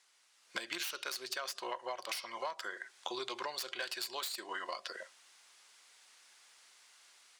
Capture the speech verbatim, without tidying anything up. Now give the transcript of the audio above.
Найбільше те звитязство варто шанувати, коли добром закляті злості воювати.